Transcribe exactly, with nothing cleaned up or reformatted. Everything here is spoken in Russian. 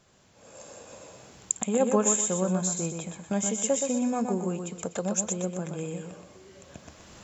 а я больше всего на свете но сейчас я не могу выйти потому что я болею